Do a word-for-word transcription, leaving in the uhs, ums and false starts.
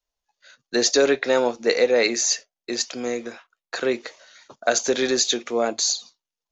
The historic name of the area is Eastmega Creek, as three distinct words.